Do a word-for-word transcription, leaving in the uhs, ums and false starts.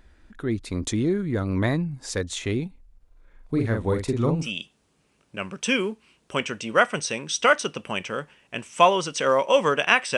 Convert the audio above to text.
"Greeting to you, young men," said she. "We have waited long." D. Number two, pointer dereferencing starts at the pointer and follows its arrow over to access